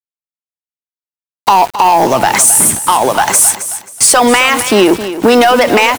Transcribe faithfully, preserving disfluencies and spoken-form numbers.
All, all of us, all of us. So Matthew, we know that Matthew